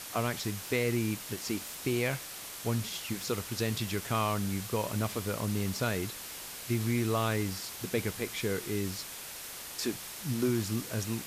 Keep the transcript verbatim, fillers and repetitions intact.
are actually very, let's say, fair. Once you've sort of presented your car and you've got enough of it on the inside, they realise the bigger picture is to lose as